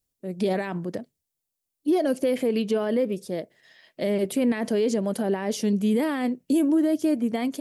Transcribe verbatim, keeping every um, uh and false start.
گرم بوده. یه نکته خیلی جالبی که توی نتایج مطالعهشون دیدن این بوده که دیدن که